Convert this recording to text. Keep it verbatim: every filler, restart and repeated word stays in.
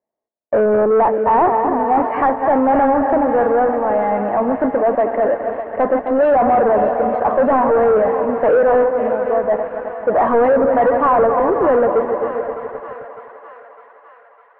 إيه لا، مش حاسة ان انا ممكن اجربها يعني، او ممكن تبقى ك- كتسلية مرة بس مش اخدها هواية. انت ايه رأيك في الموضوع ده؟ تبقى هواية بتمارسها على طول ولا بس؟